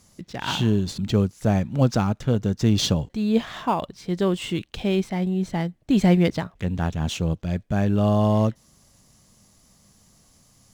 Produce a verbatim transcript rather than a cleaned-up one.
家。是，我们就在莫扎特的这一首第一号协奏曲 K 三一三 第三乐章跟大家说拜拜咯。